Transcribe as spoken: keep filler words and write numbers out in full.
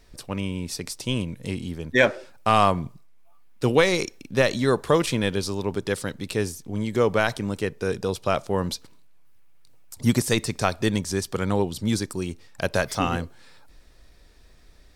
twenty sixteen even. Yeah. Um, the way that you're approaching it is a little bit different, because when you go back and look at the, those platforms, you could say TikTok didn't exist, but I know it was Musical.ly at that time.